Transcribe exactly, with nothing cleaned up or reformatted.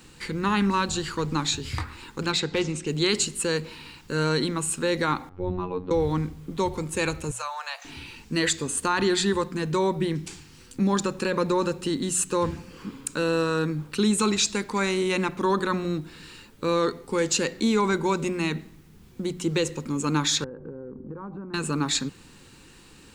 najmlađih, od, naših, od naše petrinjske dječice, ima svega pomalo do, do koncerata za one nešto starije životne dobi. Možda treba dodati isto e, klizalište koje je na programu, e, koje će i ove godine biti besplatno za naše e, građane, za naše